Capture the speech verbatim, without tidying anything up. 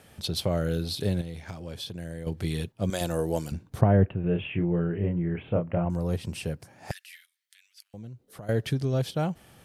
as far as in a hot wife scenario, be it a man or a woman. Prior to this, you were in your sub-dom relationship. Had you been with a woman prior to the lifestyle?